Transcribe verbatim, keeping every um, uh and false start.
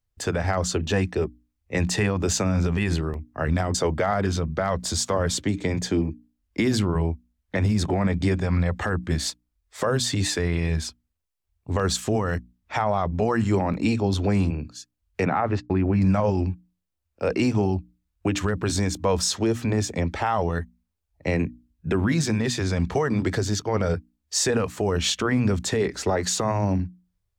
to the house of Jacob and tell the sons of Israel. All right, now, so God is about to start speaking to Israel, and he's going to give them their purpose. First, he says, verse four, how I bore you on eagle's wings. And obviously we know an eagle, which represents both swiftness and power. And the reason this is important because it's going to set up for a string of texts like Psalm